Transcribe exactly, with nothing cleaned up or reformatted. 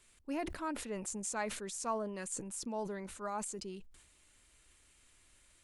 We had confidence in Cypher's sullenness and smoldering ferocity.